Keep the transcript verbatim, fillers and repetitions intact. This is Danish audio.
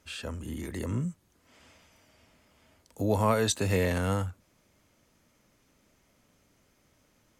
Shambhiriam. O højeste Herre,